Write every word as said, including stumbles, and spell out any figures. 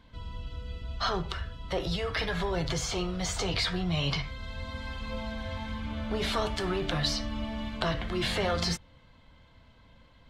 Hope that you can avoid the same mistakes we made. We fought the Reapers, but we failed to